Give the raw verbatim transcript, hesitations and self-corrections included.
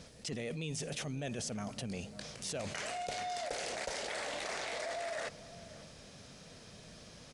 today. It means a tremendous amount to me. So.